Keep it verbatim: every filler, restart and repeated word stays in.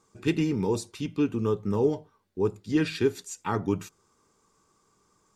Pity most people do not know what gear shifts are good for.